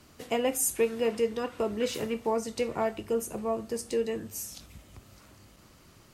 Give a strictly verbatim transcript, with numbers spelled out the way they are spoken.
Alex Springer did not publish any positive articles about the students.